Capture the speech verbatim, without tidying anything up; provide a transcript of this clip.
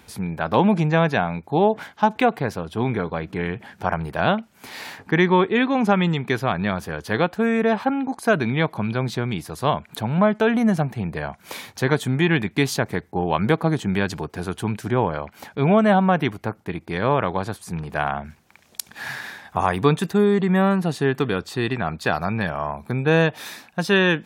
너무 긴장하지 않고 합격해서 좋은 결과 있길 바랍니다. 그리고 일공삼이 님께서 안녕하세요. 제가 토요일에 한국사 능력 검정 시험이 있어서 정말 떨리는 상태인데요. 제가 준비를 늦게 시작했고 완벽하게 준비하지 못해서 좀 두려워요. 응원의 한마디 부탁드릴게요. 라고 하셨습니다. 아, 이번 주 토요일이면 사실 또 며칠이 남지 않았네요. 근데 사실